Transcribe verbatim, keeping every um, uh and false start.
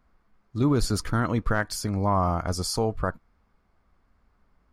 Lewis is currently practicing law as a sole practitioner.